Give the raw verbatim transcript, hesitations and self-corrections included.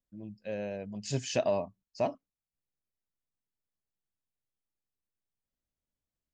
من- آه، منتشر في الشقة، اه صح؟